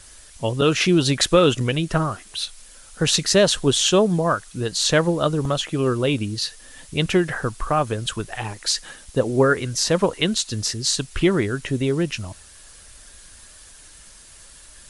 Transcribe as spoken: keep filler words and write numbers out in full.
Although she was exposed many times, her success was so marked that several other muscular ladies entered her province with acts that were in several instances superior to the original.